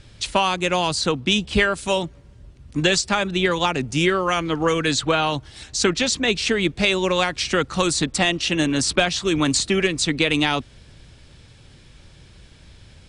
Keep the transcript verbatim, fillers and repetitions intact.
Fog at all, so be careful. This time of the year, a lot of deer are on the road as well. So just make sure you pay a little extra close attention, and especially when students are getting out.